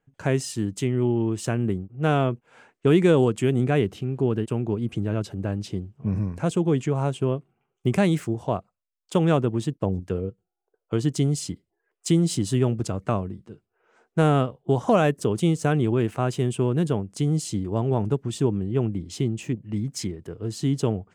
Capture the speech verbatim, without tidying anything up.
开始进入山林。那有一个我觉得你应该也听过的中国艺评家叫陈丹青，嗯，他说过一句话，他说你看一幅画，重要的不是懂得，而是惊喜，惊喜是用不着道理的。那我后来走进山里，我也发现说那种惊喜往往都不是我们用理性去理解的，而是一种